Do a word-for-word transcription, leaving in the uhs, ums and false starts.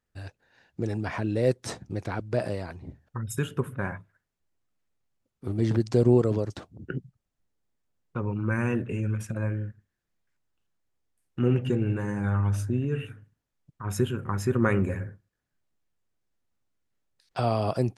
من المحلات متعبقة يعني. عصير تفاح. مش بالضرورة برضو. طب أمال إيه مثلا؟ ممكن آه، عصير عصير عصير مانجا. اه انت